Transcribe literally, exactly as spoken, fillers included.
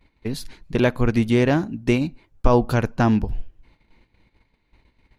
de la cordillera de Paucartambo.